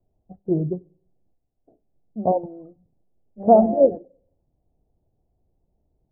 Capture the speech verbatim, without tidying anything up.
Yapıyordum. Hmm. Kahve